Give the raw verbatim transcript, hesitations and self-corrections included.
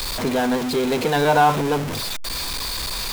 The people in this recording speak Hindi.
जाना चाहिए। लेकिन अगर आप मतलब